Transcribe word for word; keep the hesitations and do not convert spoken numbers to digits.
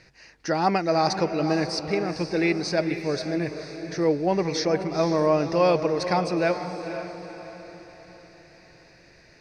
Drama in the last couple of minutes. Peamount took the lead in the seventy-first minute through a wonderful strike from Eleanor Ryan Doyle, but it was cancelled out.